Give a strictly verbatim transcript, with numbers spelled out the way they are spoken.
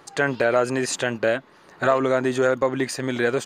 Stunt है, राजनीति stunt है। राहुल गांधी जो है पब्लिक से मिल रहे हैं तो